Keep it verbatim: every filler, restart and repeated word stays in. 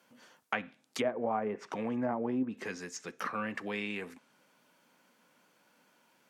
I get why it's going that way because it's the current way of